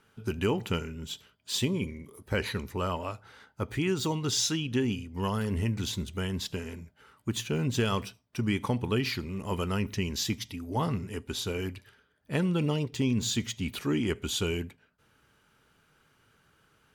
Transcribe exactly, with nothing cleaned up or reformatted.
The Deltones singing Passion Flower appears on the C D Brian Henderson's Bandstand, which turns out to be a compilation of a nineteen sixty-one episode and the nineteen sixty-three episode